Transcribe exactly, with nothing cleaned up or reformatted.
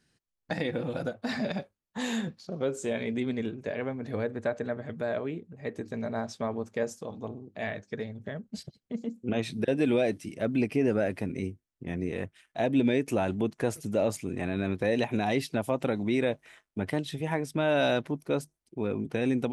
ايوه هو ده. فبس يعني دي من ال- تقريبا من الهوايات بتاعتي اللي انا بحبها قوي، حته ان انا اسمع بودكاست وافضل قاعد كده يعني فاهم. ماشي، ده دلوقتي. قبل كده بقى كان ايه يعني؟ آه، قبل ما يطلع البودكاست ده اصلا، يعني انا متهيألي احنا عشنا فترة كبيرة ما كانش في حاجة اسمها بودكاست، ومتهيألي انت